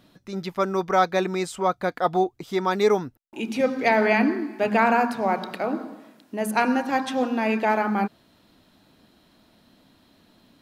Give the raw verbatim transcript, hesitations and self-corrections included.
injifannoo biraa galmeessuu akka qabu himaniiru. ኢትዮጵያውያን በጋራ ተዋድቀው ነፃነታቸውና የጋራ